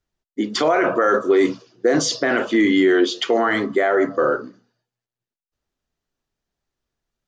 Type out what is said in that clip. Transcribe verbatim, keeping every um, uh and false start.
He taught at Berkeley, then spent a few years touring Gary Burton.